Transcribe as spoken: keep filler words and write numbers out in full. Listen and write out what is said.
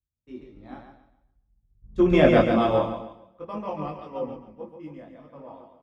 อย่างเงี้ยจูเนียร์แบบมาก่อนก็ต้องยอมรับอารมณ์ของพวกซีเนียร์มาตลอด